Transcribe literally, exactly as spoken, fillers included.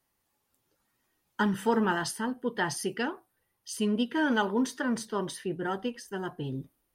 En forma de sal potàssica, s'indica en alguns trastorns fibròtics de la pell.